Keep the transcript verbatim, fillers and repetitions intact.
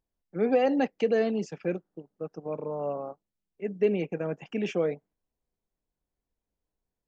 بما انك كده يعني سافرت وطلعت بره، ايه الدنيا كده؟ ما تحكي لي شويه.